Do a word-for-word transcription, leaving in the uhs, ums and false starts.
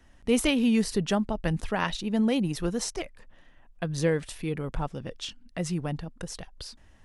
They say he used to jump up and thrash even ladies with a stick, observed Fyodor Pavlovitch as he went up the steps.